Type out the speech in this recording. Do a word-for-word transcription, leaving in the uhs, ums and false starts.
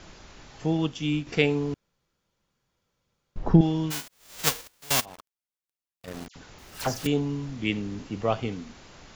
Fuji King Khoo Seok Hwa and Hassan bin Ibrahim.